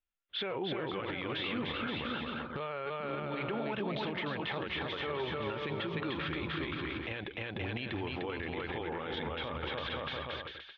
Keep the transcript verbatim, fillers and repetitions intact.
So, so we're going to use humor, but uh, we don't want to insult your intelligence, so nothing too goofy, and, and we need to avoid any polarizing topics.